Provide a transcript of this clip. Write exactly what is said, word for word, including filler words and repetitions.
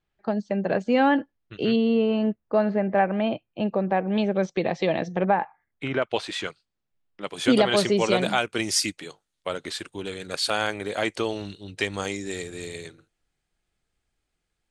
concentración Ujú. y en concentrarme en contar mis respiraciones, ¿verdad? Y la posición. La posición Y la también es importante posición. al principio, para que circule bien la sangre. Hay todo un, un tema ahí de, de,